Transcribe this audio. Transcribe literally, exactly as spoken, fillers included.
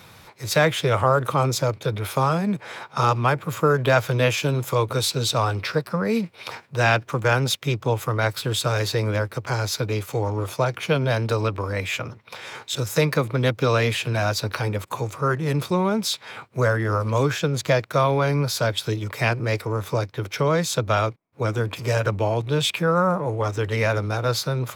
It's actually a hard concept to define. Uh, my preferred definition focuses on trickery that prevents people from exercising their capacity for reflection and deliberation. So think of manipulation as a kind of covert influence where your emotions get going such that you can't make a reflective choice about whether to get a baldness cure or whether to get a medicine